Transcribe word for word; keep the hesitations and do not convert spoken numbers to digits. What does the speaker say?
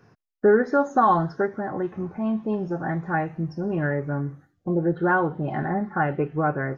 Thurus's songs frequently contain themes of anti-consumerism, individuality, and anti-Big Brother.